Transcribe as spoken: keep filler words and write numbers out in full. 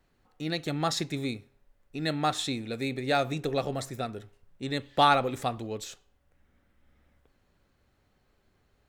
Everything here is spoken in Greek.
είναι και must τι βι. Είναι must see. Δηλαδή, παιδιά, δείτε το Oklahoma City Thunder. Είναι πάρα πολύ fun to watch.